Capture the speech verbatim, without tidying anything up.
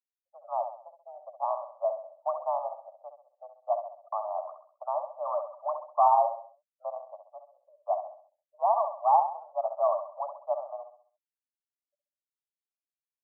Seattle last in the N F L at twenty-seven minutes.